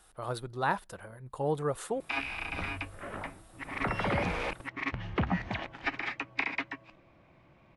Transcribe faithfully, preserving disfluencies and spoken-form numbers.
Her husband laughed at her and called her a fool.